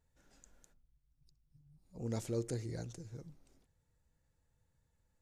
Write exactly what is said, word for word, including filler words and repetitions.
Una flauta gigante. ¿No?